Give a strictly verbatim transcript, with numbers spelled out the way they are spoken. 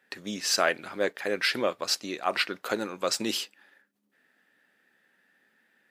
Devis sein. Da haben wir keinen Schimmer, was die anstellen können und was nicht.